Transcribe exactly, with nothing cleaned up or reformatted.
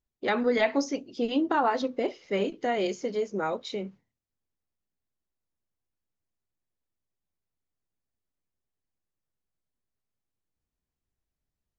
E a mulher conseguiu. Que embalagem perfeita é esse de esmalte?